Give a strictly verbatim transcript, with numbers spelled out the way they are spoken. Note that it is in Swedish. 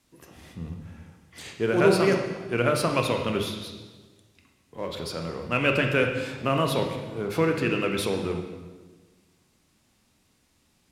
Mm. Är, det här sam- vet... är det här samma sak när du... Vad ska jag säga nu då? Nej, men jag tänkte en annan sak. Förr i tiden när vi sålde